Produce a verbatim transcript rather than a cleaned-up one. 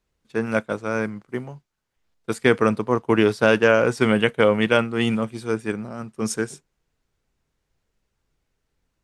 en la casa de mi primo. Entonces que de pronto por curiosidad ya se me haya quedado mirando y no quiso decir nada. Entonces,